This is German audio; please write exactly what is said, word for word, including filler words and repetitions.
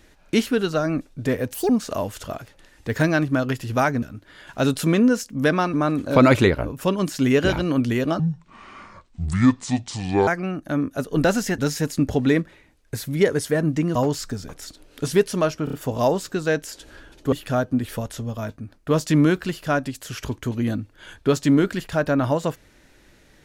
Ich würde sagen, der Erziehungsauftrag, der kann gar nicht mehr richtig wahrgenommen werden. Also zumindest, wenn man... man äh, von euch Lehrern. Von uns Lehrerinnen ja. und Lehrern. Wird sozusagen... Ähm, also, und das ist, jetzt, das ist jetzt ein Problem. Es, wir, es werden Dinge vorausgesetzt. Es wird zum Beispiel vorausgesetzt, du hast Möglichkeiten, dich vorzubereiten. Du hast die Möglichkeit, dich zu strukturieren. Du hast die Möglichkeit, deine Hausaufgaben